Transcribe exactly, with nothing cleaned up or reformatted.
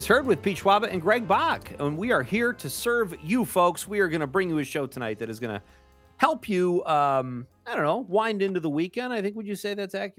Heard with Pete Schwaba and Greg Bach, and we are here to serve you folks. We are going to bring you a show tonight that is going to help you, um, I don't know, wind into the weekend. I think, would you say that's accurate?